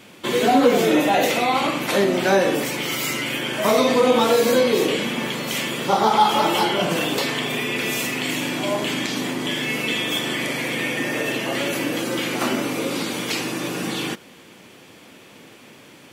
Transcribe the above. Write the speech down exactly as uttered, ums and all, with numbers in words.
哎，哎，방금 뭐라 말해드렸니?